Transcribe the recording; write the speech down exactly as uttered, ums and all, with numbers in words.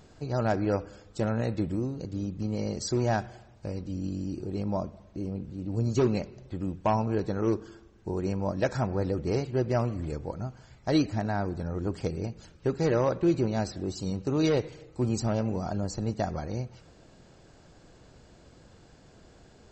ရောက်လာပြီးတော့ကျွန်တော်နဲ့အတူတူဒီပြည်နယ်အစိုးရဒီဟိုဒီမော်ဒီဝန်ကြီးချုပ်နဲ့အတူတူပေါင်းပြီးတော့ကျွန်တော်တို့ဟိုဒီမော်လက်ခံပွဲလုပ်တယ်လွှဲပြောင်းယူတယ်ပေါ့နော်အဲ့ဒီခန္ဓာကိုကျွန်တော်တို့လုပ်ခဲ့တယ်လုပ်ခဲ့တော့အတွေ့အကြုံရဆိုလို့ရှိရင်သူတို့ရဲ့ကုညီဆောင်ရွက်မှုကအလွန်စနစ်ကြပါတယ်